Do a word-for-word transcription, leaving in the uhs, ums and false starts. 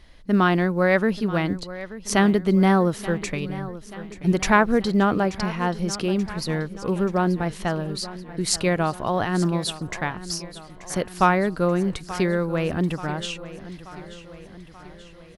The miner, wherever he went, sounded the knell of fur trading, and the trapper did not like to have his game preserve overrun by fellows who scared off all animals from traps, set fire going to clear away underbrush,